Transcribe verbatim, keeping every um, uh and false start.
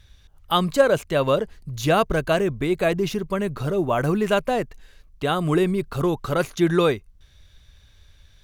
आमच्या रस्त्यावर ज्या प्रकारे बेकायदेशीरपणे घरं वाढवली जातायत त्यामुळे मी खरोखरच चिडलोय.